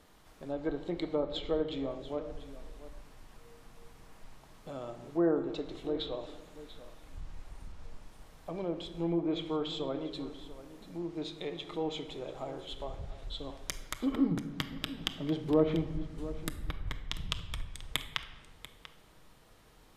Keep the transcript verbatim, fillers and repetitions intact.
And I've got to think about strategy on what, uh, where to take the flakes off. I'm going to remove this first, so I need to move this edge closer to that higher spot. So I'm just brushing, just brushing.